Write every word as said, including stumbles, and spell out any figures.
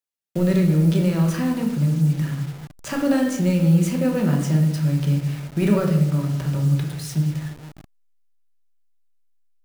오늘은 용기 내어 사연을 보내봅니다. 차분한 진행이 새벽을 맞이하는 저에게 위로가 되는 것 같아 너무도 좋습니다.